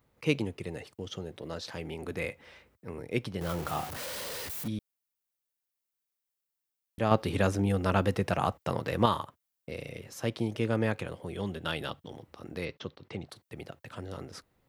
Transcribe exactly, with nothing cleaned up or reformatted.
ケーキの切れない非行少年と同じタイミングで、うん、駅でなんか、いらーっと平積みを並べてたらあったので、まあ、えー最近池上彰の本読んでないなと思ったんで、ちょっと手に取ってみたって感じなんです